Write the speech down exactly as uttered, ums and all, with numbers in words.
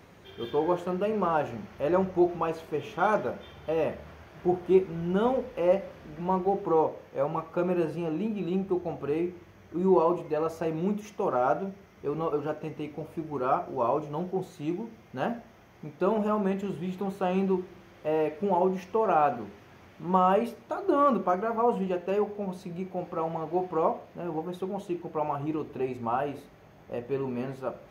Eu estou gostando da imagem. Ela é um pouco mais fechada? É, porque não é uma GoPro. É uma câmerazinha Ling Ling que eu comprei e o áudio dela sai muito estourado. Eu, não, eu já tentei configurar o áudio, não consigo, né? Então realmente os vídeos estão saindo é, com áudio estourado. Mas tá dando para gravar os vídeos. Até eu conseguir comprar uma GoPro, né? Eu vou ver se eu consigo comprar uma Hero três mais, é, pelo menos